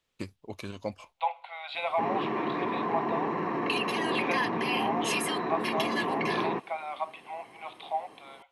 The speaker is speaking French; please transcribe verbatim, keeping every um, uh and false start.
Ok, ok, je comprends. Donc, euh, généralement, je me réveille le matin, je 일 킬로미터 fais 앞에 la sieste, 시속 la 백 salle, je 킬로미터. m'entraîne ca- rapidement, une heure trente.